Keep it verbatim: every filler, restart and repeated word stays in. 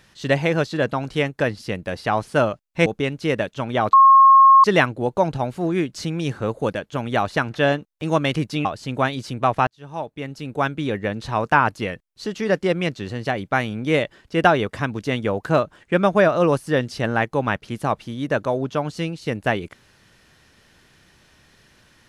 使得黑河市的冬天更显得萧瑟。黑国边界的重要是两国共同富裕、亲密合伙的重要象征。英国媒体报道，新冠疫情爆发之后，边境关闭，人潮大减，市区的店面只剩下一半营业，街道也看不见游客。原本会有俄罗斯人前来购买皮草皮衣的购物中心，现在也